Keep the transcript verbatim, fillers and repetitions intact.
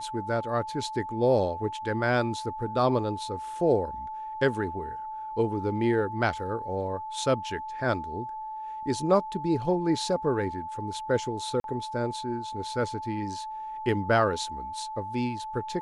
with that artistic law which demands the predominance of form everywhere over the mere matter or subject handled, is not to be wholly separated from the special circumstances, necessities, embarrassments of these particular